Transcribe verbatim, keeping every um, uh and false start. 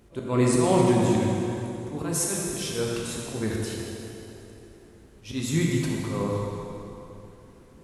devant les anges de Dieu pour un seul pécheur qui se convertit. Jésus dit encore: